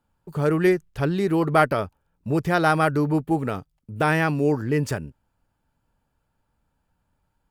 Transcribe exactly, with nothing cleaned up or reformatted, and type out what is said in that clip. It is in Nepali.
रुखहरूले थल्ली रोडबाट मुथ्यालामाडुवू पुग्न दायाँ मोड लिन्छन्।